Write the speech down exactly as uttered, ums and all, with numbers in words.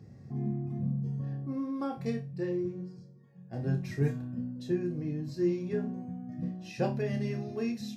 Market days and a trip to the museum, shopping in weeks